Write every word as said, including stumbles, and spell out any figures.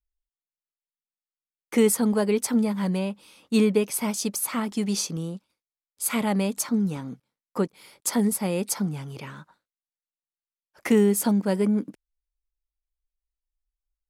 그 성곽을 청량함에 백사십사 규빗이니 사람의 청량 곧 천사의 청량이라. 그 성곽은